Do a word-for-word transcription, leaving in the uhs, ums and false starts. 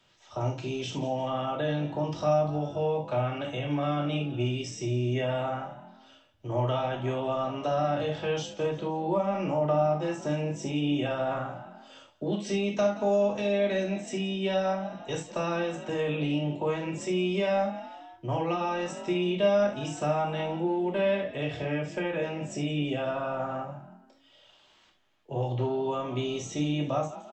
Frankismoaren kontra borrokan emanik bizia. Nora joan da errespetua, nora dezentzia. Utzitako erentzia, ez da ez delinkuentzia, nola ez dira izanen gure erreferentzia. Orduan bizi